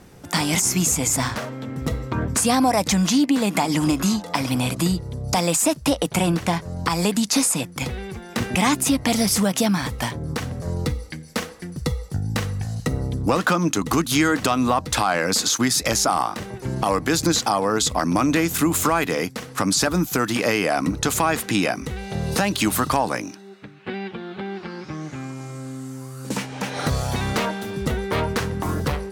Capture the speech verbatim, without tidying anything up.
Tire Suisse. Siamo raggiungibili dal lunedì al venerdì dalle sette e trenta alle diciassette. Grazie per la sua chiamata. Welcome to Goodyear Dunlop Tires Suisse S A. Our business hours are Monday through Friday from seven thirty a.m. to five p.m. Thank you for calling.